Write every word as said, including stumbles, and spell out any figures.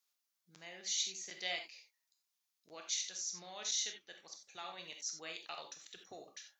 Melchizedek watched a small ship that was plowing its way out of the port.